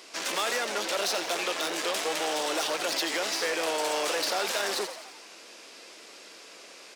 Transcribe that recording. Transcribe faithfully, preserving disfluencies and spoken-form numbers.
Mariam no está resaltando tanto como las otras chicas, pero resalta en su...